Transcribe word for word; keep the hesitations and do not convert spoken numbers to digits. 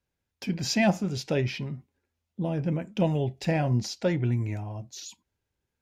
To the south of the station lie the Macdonald Town stabling yards.